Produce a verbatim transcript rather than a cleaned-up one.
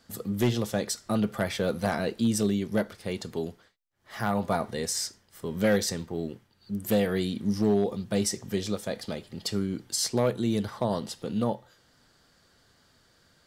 visual effects under pressure that are easily replicatable. How about this for very simple, very raw and basic visual effects making to slightly enhance but not